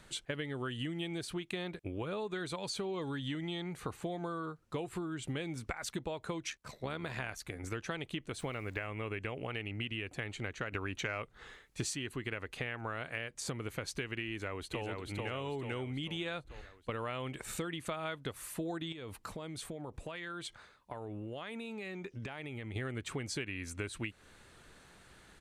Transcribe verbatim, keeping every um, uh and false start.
having a reunion this weekend. Well, there's also a reunion for former Gophers men's basketball coach Clem Haskins. They're trying to keep this one on the down low. They don't want any media attention. I tried to reach out to see if we could have a camera at some of the festivities. I was told, I was told no, I was told, no media, told, told, but around thirty-five to forty of Clem's former players are wining and dining him here in the Twin Cities this week.